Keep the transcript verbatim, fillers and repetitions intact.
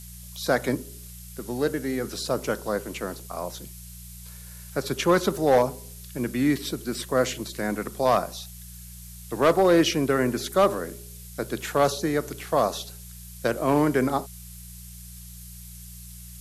Second, the validity of the subject life insurance policy. As a choice of law, an abuse of discretion standard applies. The revelation during discovery that the trustee of the trust that owned and